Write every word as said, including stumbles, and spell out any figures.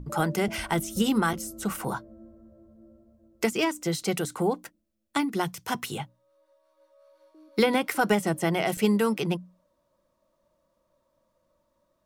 konnte als jemals zuvor. Das erste Stethoskop, ein Blatt Papier. Laennec verbessert seine Erfindung in den